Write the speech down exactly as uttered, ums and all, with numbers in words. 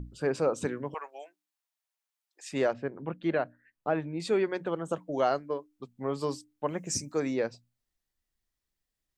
O sea, esa sería un mejor boom si hacen, porque mira, al inicio obviamente van a estar jugando los primeros dos, ponle que cinco días.